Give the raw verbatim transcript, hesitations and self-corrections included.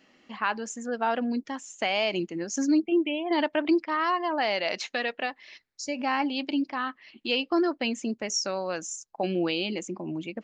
errado, vocês levaram muito a sério, entendeu? Vocês não entenderam, era pra brincar, galera. Tipo, era pra chegar ali e brincar. E aí, quando eu penso em pessoas como ele, assim como o Mujica,